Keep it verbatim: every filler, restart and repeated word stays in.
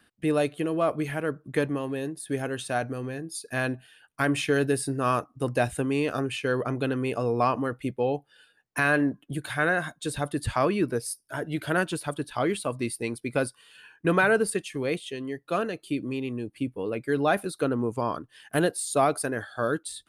be like, "You know what? We had our good moments, we had our sad moments, and I'm sure this is not the death of me. I'm sure I'm gonna meet a lot more people." And you kinda just have to tell you this uh, you kinda just have to tell yourself these things because no matter the situation, you're gonna keep meeting new people. Like, your life is gonna move on, and it sucks and it hurts,